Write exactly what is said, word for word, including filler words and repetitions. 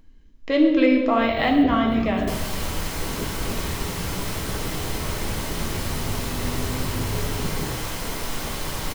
Bin blue by N nine again.